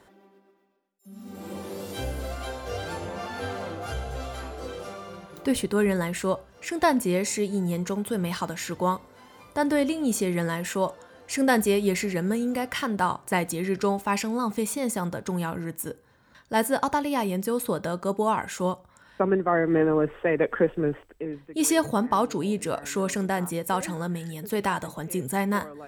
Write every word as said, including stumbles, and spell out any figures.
对许多人来说，圣诞节是一年中最美好的时光，但对另一些人来说，圣诞节也是人们应该看到在节日中发生浪费现象的重要日子。来自澳大利亚研究所的格博尔说，一些环保主义者说圣诞节造成了每年最大的环境灾难，